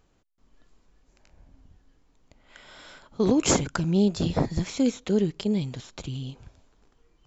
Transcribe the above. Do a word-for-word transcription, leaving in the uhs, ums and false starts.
лучшие комедии за всю историю киноиндустрии